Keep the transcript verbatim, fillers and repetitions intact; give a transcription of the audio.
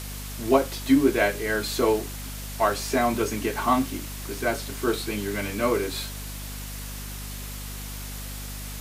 what to do with that air so our sound doesn't get honky, because that's the first thing you're going to notice.